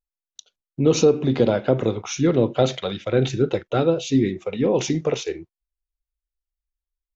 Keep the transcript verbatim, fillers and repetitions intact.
No s'aplicarà cap reducció en el cas que la diferència detectada siga inferior al cinc per cent.